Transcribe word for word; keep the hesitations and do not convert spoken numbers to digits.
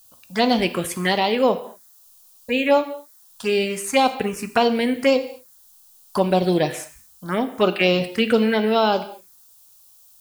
ganas de cocinar algo, pero que sea principalmente con verduras, ¿no? Porque estoy con una nueva